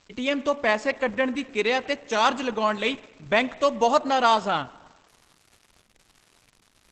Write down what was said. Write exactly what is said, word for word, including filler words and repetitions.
A T M ਤੋਂ ਪੈਸੇ ਕੱਢਣ ਦੀ ਕਿਰਿਆ ਤੇ ਚਾਰਜ ਲਗਾਉਣ ਲਈ ਬੈਂਕ ਤੋਂ ਬਹੁਤ ਨਾਰਾਜ਼ ਹਾਂ।